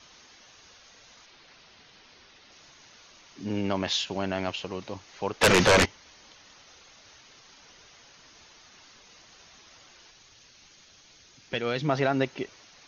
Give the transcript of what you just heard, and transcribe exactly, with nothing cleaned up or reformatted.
No me suena en absoluto. Fort Territory. Pero es más grande que...